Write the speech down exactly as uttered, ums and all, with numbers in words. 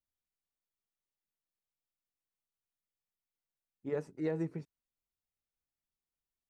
Y es, y es difícil.